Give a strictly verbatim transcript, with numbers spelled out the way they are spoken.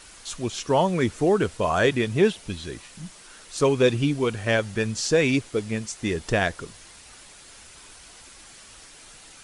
was strongly fortified in his position so that he would have been safe against the attack of